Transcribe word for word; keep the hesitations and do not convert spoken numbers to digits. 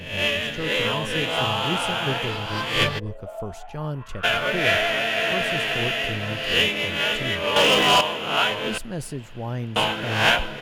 His church also some recently delivered in the book of First John chapter four, verses fourteen through eighteen. This message winds up